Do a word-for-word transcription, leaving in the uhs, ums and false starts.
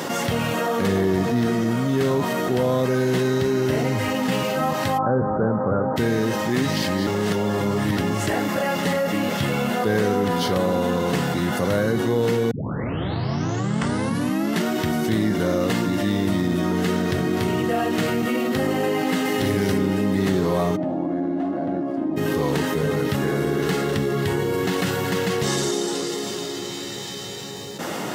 ed il mio cuore è sempre a te vicino, perciò ti prego, fidati di me, il mio amore è tutto per te.